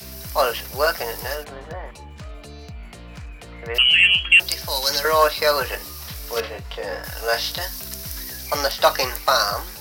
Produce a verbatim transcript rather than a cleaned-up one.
Oh, it's working it now, isn't it? twenty-four, when they're all chosen, was it uh, Leicester? On the stocking farm,